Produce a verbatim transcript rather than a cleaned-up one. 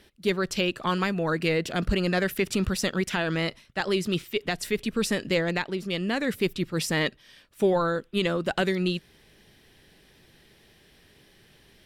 give or take, on my mortgage. I'm putting another fifteen percent retirement. That leaves me, fi- that's fifty percent there. And that leaves me another fifty percent for, you know, the other needs.